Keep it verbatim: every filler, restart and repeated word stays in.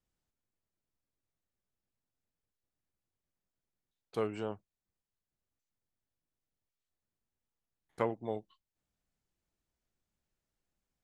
Tabii canım. Tavuk mavuk.